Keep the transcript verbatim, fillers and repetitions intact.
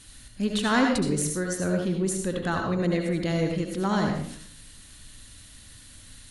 He tried to whisper as though he whispered about women every day of his life.